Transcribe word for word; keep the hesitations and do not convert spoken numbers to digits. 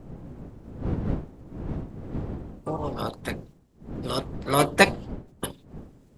Oh, lotek. Lot lotek